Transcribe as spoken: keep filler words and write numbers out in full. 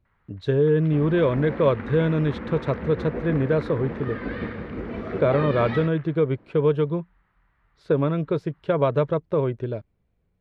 ଜେ N U ରେ ଅନେକ ଅଧ୍ୟୟନନିଷ୍ଠ ଛାତ୍ରଛାତ୍ରୀ ନିରାଶ ହୋଇଥିଲେ କାରଣ ରାଜନୈତିକ ବିକ୍ଷୋଭ ଯୋଗୁଁ ସେମାନଙ୍କ ଶିକ୍ଷା ବାଧାପ୍ରାପ୍ତ ହୋଇଥିଲା।